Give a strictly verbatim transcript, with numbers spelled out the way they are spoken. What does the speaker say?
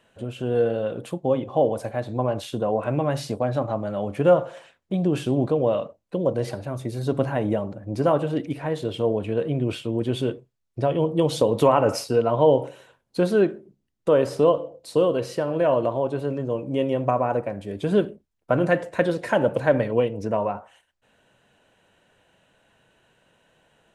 就是出国以后我才开始慢慢吃的，我还慢慢喜欢上他们了。我觉得印度食物跟我跟我的想象其实是不太一样的。你知道，就是一开始的时候，我觉得印度食物就是你知道用用手抓着吃，然后就是对所有所有的香料，然后就是那种黏黏巴巴的感觉，就是反正它它就是看着不太美味，你知道吧？